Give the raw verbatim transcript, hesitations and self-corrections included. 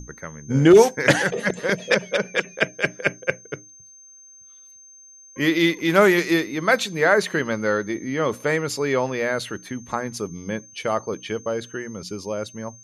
becoming that. Nope. you, you, you know, you, you mentioned the ice cream in there. You know, famously only asked for two pints of mint chocolate chip ice cream as his last meal.